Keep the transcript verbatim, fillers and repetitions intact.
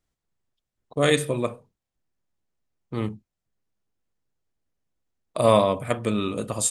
كويس والله. مم. اه، بحب التخصص